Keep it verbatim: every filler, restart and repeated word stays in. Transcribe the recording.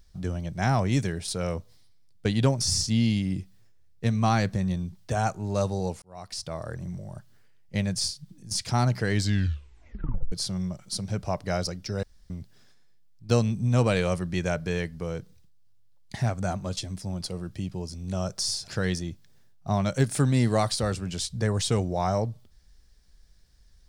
doing it now either. So, but you don't see, in my opinion, that level of rock star anymore. And it's it's kind of crazy with some some hip hop guys like Drake. They'll nobody will ever be that big, but have that much influence over people is nuts, crazy. I don't know. It, for me, rock stars were just they were so wild.